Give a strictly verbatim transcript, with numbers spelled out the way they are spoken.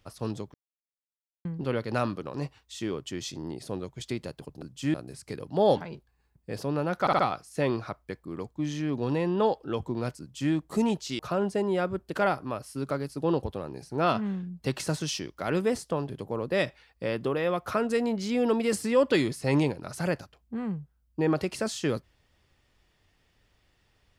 存続、うん、とりわけ南部のね州を中心に存続していたってことなんですけども、はい、えそんな中せんはっぴゃくろくじゅうごねんのろくがつじゅうくにち完全に破ってから、まあ、数ヶ月後のことなんですが、うん、テキサス州ガルベストンというところで、えー、奴隷は完全に自由の身ですよという宣言がなされたと、うんでまあ、テキサス州は